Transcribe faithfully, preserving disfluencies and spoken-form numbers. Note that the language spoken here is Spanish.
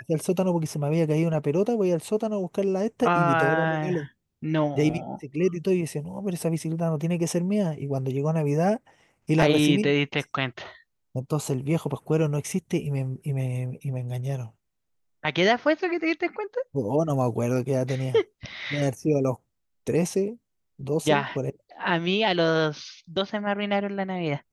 Hacia el sótano porque se me había caído una pelota, voy al sótano a buscar la esta y vi todos los regalos. Ah, Y ahí vi no. bicicleta y todo, y decía, no, pero esa bicicleta no tiene que ser mía. Y cuando llegó Navidad y la Ahí te recibí, diste cuenta. entonces el viejo Pascuero no existe y me, y me, y me engañaron. ¿A qué edad fue eso que te diste cuenta? Oh, no me acuerdo qué edad tenía. Debe haber sido a los trece doce Ya, por ahí. a mí a los doce me arruinaron la Navidad.